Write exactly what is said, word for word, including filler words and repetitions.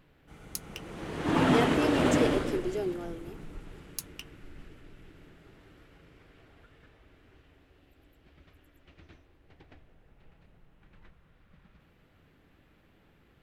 Nyathi nitie e kind jonyuolne.